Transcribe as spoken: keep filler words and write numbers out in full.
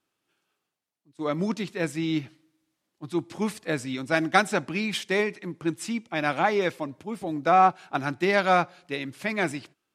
Und so ermutigt er sie und so prüft er sie. Und sein ganzer Brief stellt im Prinzip eine Reihe von Prüfungen dar, anhand derer der Empfänger sich